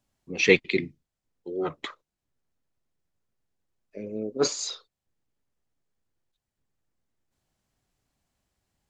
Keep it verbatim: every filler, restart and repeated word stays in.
مشاكل، ضغوط. آه، بس